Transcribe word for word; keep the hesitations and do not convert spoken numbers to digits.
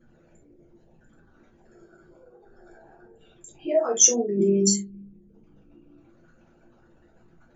Я хочу умереть.